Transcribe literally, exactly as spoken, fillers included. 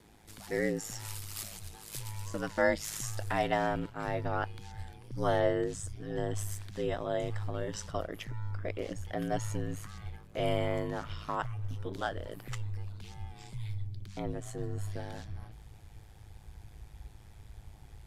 So the first item I got was this, the L A Colors Color Craze, and this is in Hot Blooded. And this is the